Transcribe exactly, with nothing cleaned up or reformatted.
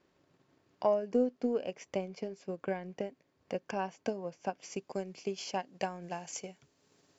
Although two extensions were granted, the cluster was subsequently shut down last year.